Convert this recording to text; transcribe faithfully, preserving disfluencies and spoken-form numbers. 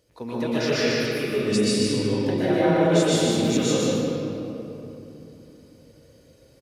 Comitato Scientifico dell'Istituto Italiano di Studi Filosofici.